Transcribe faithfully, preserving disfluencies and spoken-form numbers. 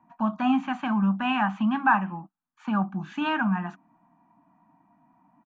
potencias europeas, sin embargo, se opusieron a las